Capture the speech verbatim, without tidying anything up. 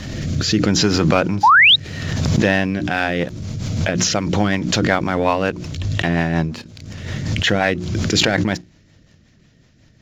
sequences of buttons. Then I, at some point, took out my wallet and tried to distract myself.